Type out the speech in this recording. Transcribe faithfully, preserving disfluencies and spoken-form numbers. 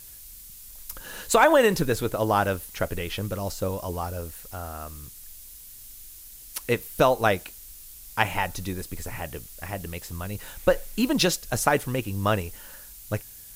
So I went into this with a lot of trepidation, but also a lot of, um, it felt like I had to do this because I had to, I had to make some money. But even just aside from making money, like